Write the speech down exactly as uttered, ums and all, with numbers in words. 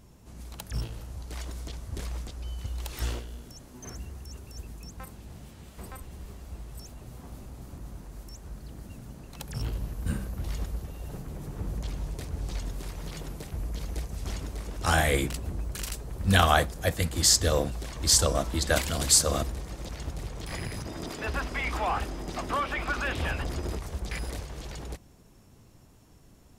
I... No, I, I think he's still... He's still up. He's definitely still up. This is B-Quad. Approaching position.